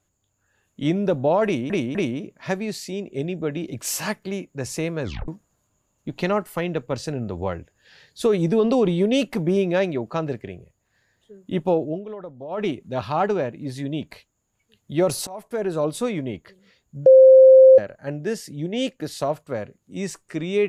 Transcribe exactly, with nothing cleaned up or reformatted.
In the body, have you seen anybody exactly the same as you? You cannot find a person in the world. So, இது வந்து ஒரு unique being ஆ இங்க உட்கார்ந்திருக்கிறீங்க. இப்போ உங்களோட body, the hardware is unique. Your software is also unique. And this unique software is created